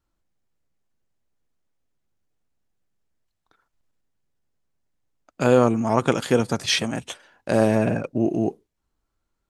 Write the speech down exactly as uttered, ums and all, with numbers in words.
ايوه، المعركة الأخيرة بتاعت الشمال. آه و... و...